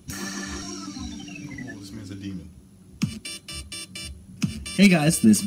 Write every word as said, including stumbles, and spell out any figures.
Oh, this man's a demon. Hey guys, this